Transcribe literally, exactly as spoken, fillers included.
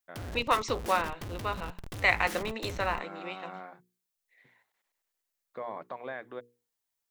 มีความสุขกว่าหรือเปล่าคะ? แต่อาจจะไม่มีอิสระ อย่างงี้ไหมคะ? อา ก็ต้องแลกด้วย